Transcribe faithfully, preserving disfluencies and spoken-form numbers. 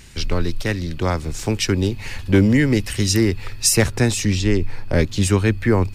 dans lesquels ils doivent fonctionner, de mieux maîtriser certains sujets euh, qu'ils auraient pu en